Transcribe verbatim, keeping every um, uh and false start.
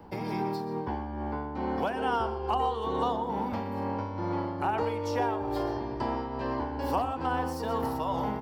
When I'm all alone, I reach out for my cell phone.